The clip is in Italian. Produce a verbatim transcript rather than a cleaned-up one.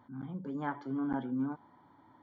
È impegnato in una riunione.